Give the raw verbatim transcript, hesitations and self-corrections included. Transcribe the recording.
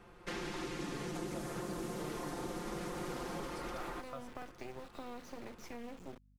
Un partido con la selección de fútbol.